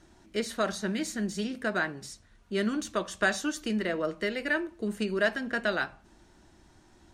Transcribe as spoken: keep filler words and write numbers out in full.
És força més senzill que abans i en uns pocs passos tindreu el Telegram configurat en català.